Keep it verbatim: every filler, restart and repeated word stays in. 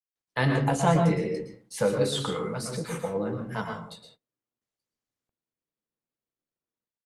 And as I did, so the screw must have fallen out.